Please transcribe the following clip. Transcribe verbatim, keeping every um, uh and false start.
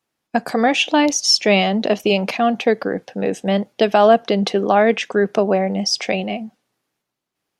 A commercialized strand of the encounter group movement developed into large group awareness training.